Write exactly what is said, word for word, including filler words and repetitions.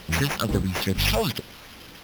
None of the research shows